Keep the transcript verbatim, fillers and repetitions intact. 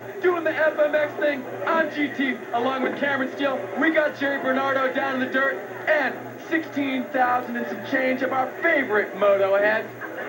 Doing the F M X thing on G T along with Cameron Steele. We got Jerry Bernardo down in the dirt and sixteen thousand and some change of our favorite moto heads.